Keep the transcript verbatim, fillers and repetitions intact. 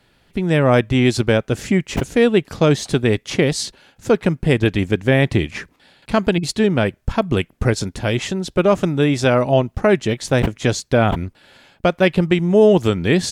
keeping their ideas about the future fairly close to their chests for competitive advantage. Companies do make public presentations, but often these are on projects they have just done. But they can be more than this.